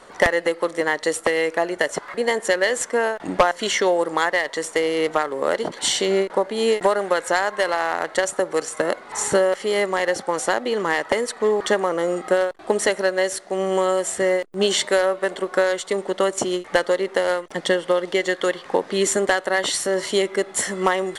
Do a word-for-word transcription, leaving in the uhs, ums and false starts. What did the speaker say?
care decurg din aceste calități. Bineînțeles că va fi și o urmare a acestei evaluări și copiii vor învăța de la această vârstă să fie mai responsabili, mai atenți cu ce mănâncă, cum se hrănesc, cum se mișcă, pentru că știm cu toții, datorită acestor gadgeturi, copiii sunt atrași să fie cât mai